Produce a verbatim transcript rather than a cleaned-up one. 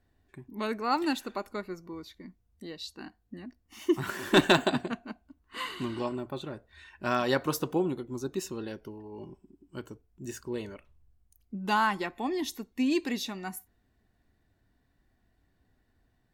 Вот главное, что под кофе с булочкой, я считаю, нет? Ну, главное пожрать. Я просто помню, как мы записывали эту, этот дисклеймер. Да, я помню, что ты, причем нас